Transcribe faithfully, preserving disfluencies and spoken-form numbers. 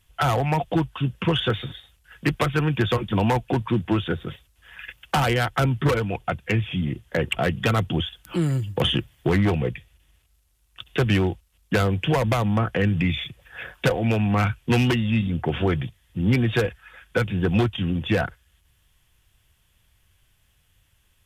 ah o ma go through processes the seventy something o ma go through processes ah ya employment at N C A at Ghana Post mm osi wo yomedi sebio ya ntu aba ma N D C te o ma no meyi nkofo edi nyini say that is the motive in here